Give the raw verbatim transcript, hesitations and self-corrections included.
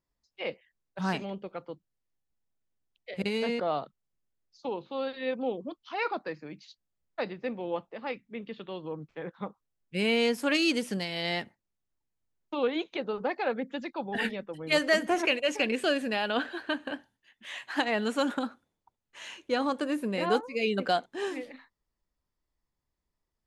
て、はい、指紋とか取って、なんか、そう、それでもう、ほんと早かったですよ。いちかいで全部終わって、はい、免許証どうぞ、みたいな。えー、それいいですね。そう、いいけど、だからめっちゃ事故も多いんやと思いいや、ます。だ確かに確かにそうですね。あの、はい、あの、その、いや、本当ですね。どっちがいいのやか。ー、ね